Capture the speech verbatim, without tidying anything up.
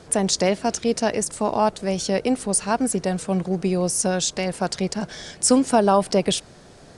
Sein Stellvertreter ist vor Ort. Welche Infos haben Sie denn von Rubios Stellvertreter zum Verlauf der Gespräche?